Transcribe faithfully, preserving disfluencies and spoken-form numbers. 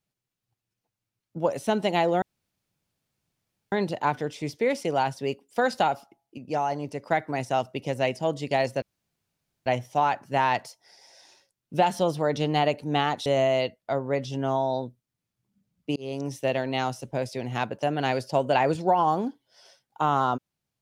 what something I learned learned after Truspiracy last week. First off, y'all, I need to correct myself because I told you guys that I thought that vessels were a genetic match that original beings that are now supposed to inhabit them, and I was told that I was wrong. Um,